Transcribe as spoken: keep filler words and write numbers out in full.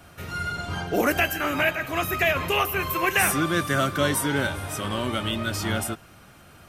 俺たちの生まれたこの世界をどうするつもりだ。全て破壊する。その方がみんな幸せ。